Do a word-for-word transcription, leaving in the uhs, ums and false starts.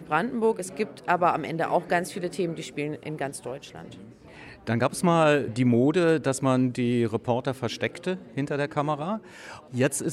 Brandenburg. Es gibt aber am Ende auch ganz viele Themen, die spielen in ganz Deutschland. Dann gab es mal die Mode, dass man die Reporter versteckte hinter der Kamera. Jetzt ist